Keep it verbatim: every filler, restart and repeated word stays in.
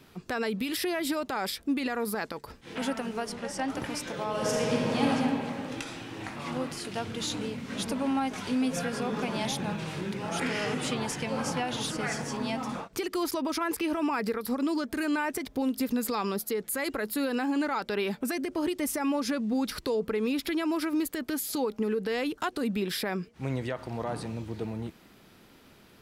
Та найбільший ажіотаж біля розеток. Уже там двадцять відсотків залишилось. Вот сюда пришли, чтобы иметь связок, конечно, потому что вообще ни с кем не свяжешься, сети нет. Тільки у Слобожанській громаді розгорнули тринадцять пунктів незламності. Цей працює на генераторі. Зайти погрітися може будь-хто. У приміщення може вмістити сотню людей, а то й більше. Ми ні в якому разі не будемо ні